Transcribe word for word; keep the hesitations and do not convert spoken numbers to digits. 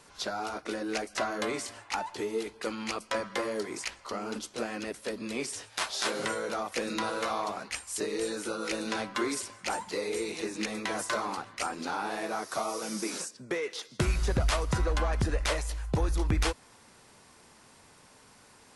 Chocolate like Tyrese, I pick them up at Berry's. Crunch Planet Fitness, shirt off in the lawn, sizzling like grease. By day his name Gaston, by night I call him Beast. Bitch, B to the O to the Y to the S, boys will be boys.